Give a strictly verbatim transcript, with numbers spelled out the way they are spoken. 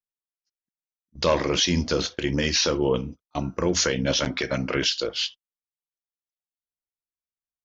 Dels recintes primer i segon amb prou feines en queden restes.